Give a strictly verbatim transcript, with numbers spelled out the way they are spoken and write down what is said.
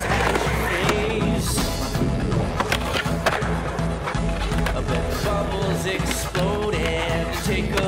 face. But bubbles exploded. Take a